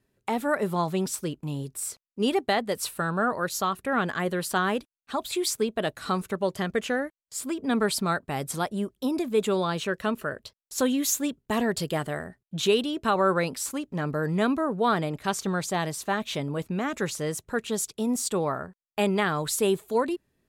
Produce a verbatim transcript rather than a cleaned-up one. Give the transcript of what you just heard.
Ever-evolving sleep needs. Need a bed that's firmer or softer on either side? Helps you sleep at a comfortable temperature? Sleep Number smart beds let you individualize your comfort, so you sleep better together. J D Power ranks Sleep Number number one in customer satisfaction with mattresses purchased in-store. And now, save forty...